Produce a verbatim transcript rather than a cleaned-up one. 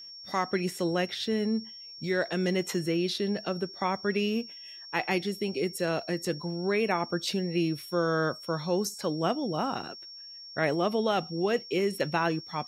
property selection, your amenitization of the property. I, I just think it's a it's a great opportunity for for hosts to level up, right? Level up. What is the value prop